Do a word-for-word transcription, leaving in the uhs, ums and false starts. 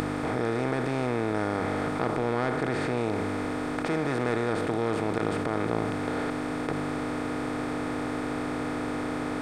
δηλαδή με την απομάκρυση την της μερίδας του κόσμου τέλος πάντων.